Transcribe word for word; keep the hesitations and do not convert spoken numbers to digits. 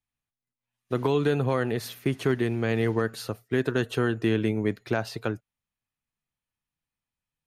The golden horn is featured in many works of literature dealing with classical themes.